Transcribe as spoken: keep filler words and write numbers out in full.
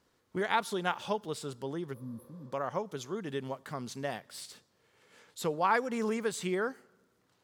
We are absolutely not hopeless as believers, but our hope is rooted in what comes next. So why would he leave us here?